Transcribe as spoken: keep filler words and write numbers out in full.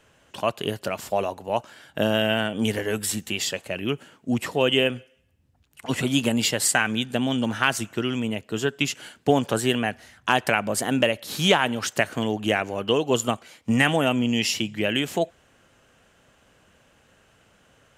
illetve a falakba, mire rögzítésre kerül. Úgyhogy, úgyhogy igenis ez számít, de mondom, házi körülmények között is, pont azért, mert általában az emberek hiányos technológiával dolgoznak, nem olyan minőségű előfog,